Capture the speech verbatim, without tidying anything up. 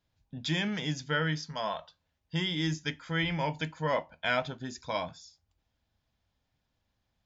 Jim is very smart. He is the cream of the crop out of his class.